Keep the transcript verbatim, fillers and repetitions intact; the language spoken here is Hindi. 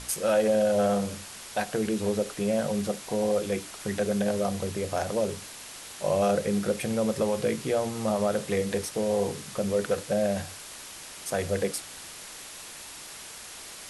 एक्टिविटीज़ हो सकती हैं उन सबको लाइक फिल्टर करने का काम करती है फायरवॉल। और इनक्रप्शन का मतलब होता है कि हम हमारे प्लेन टेक्स्ट को कन्वर्ट करते हैं साइफर टेक्स्ट